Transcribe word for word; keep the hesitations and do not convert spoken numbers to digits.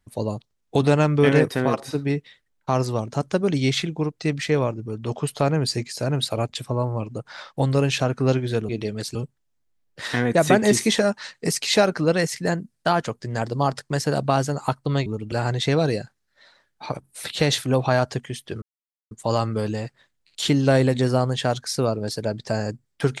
falan. O dönem böyle Evet, evet. farklı bir tarz vardı. Hatta böyle Yeşil Grup diye bir şey vardı böyle. Dokuz tane mi sekiz tane mi sanatçı falan vardı. Onların şarkıları güzel geliyor mesela. Evet, Ya ben eski sekiz. şa- eski şarkıları eskiden daha çok dinlerdim. Artık mesela bazen aklıma gelirdi. Hani şey var ya, ha- Cash Flow Hayata Küstüm falan böyle. Killa ile Ceza'nın şarkısı var mesela bir tane. Türk